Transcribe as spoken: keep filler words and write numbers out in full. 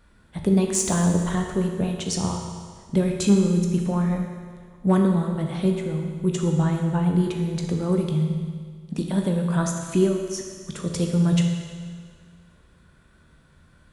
At the next stile the pathway branches off. There are two roads before her. One along by the hedgerow, which will by and by lead her into the road again. The other across the fields, which will take her much